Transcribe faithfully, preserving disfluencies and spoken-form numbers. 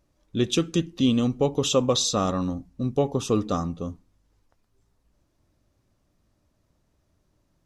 Le ciocchettine un poco s'abbassarono, un poco soltanto.